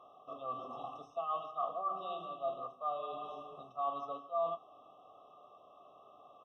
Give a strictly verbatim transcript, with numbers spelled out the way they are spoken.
you know, the, the sound is not working, and then they'll fight, and Tommy's like, oh,